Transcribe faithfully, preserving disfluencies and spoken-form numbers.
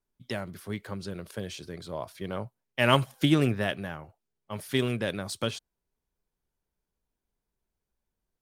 down before he comes in and finishes things off, you know? And I'm feeling that now. I'm feeling that now, especially